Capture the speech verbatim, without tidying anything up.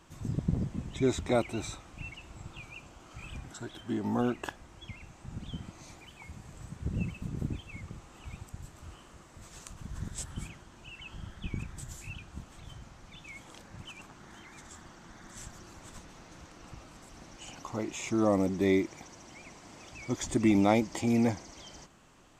Just got this, looks like to be a Merc. Quite sure on a date. Looks to be nineteen